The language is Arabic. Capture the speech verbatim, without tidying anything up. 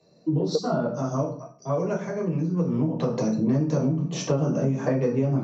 بُص، هاق هاقول لك حاجة بالنسبة للنقطة بتاعة إن أنت ممكن تشتغل أي حاجة دي. أنا